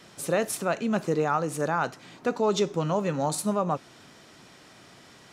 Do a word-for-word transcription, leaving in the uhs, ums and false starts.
Sredstva i materijali za rad, također po novim osnovama